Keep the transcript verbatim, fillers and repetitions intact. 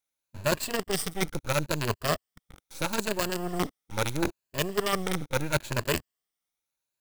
దక్షిణ పెసిఫిక్ ప్రాంతం యొక్క సహజ వనరులు మరియు ఎన్విరాన్మెంట్ పరిరక్షణపై